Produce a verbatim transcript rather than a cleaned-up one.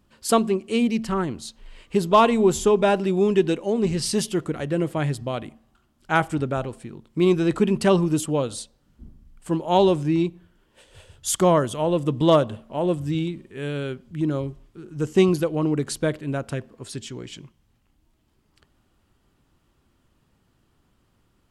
something eighty times. His body was so badly wounded that only his sister could identify his body after the battlefield, meaning that they couldn't tell who this was from all of the scars, all of the blood, all of the, uh, you know, the things that one would expect in that type of situation.